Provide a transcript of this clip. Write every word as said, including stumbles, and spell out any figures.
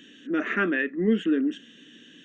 Muhammad, Muslims